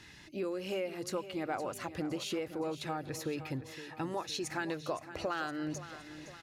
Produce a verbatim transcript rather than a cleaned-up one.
You'll hear her talking about what's happened this year for World Childless Week and, and what she's kind of got planned.